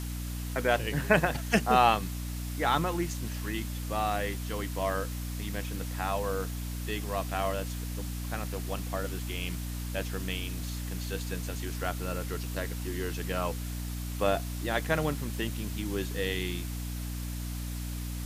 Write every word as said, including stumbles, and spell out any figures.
I bet. um, yeah, I'm at least intrigued by Joey Bart. You mentioned the power, big raw power. That's the, kind of the one part of his game that's remained consistent since he was drafted out of Georgia Tech a few years ago. But yeah, I kind of went from thinking he was a